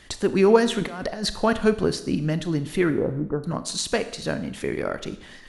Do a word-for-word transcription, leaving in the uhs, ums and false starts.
that we always regard as quite hopeless the mental inferior who does not suspect his own inferiority,